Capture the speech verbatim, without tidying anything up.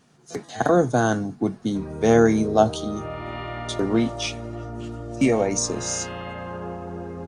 The caravan would be very lucky to reach the oasis.